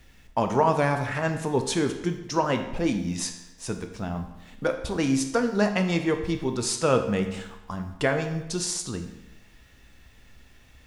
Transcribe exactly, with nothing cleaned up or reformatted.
"I'd rather have a handful or two of good dried peas," said the clown. "But please don't let any of your people disturb me. I'm going to sleep."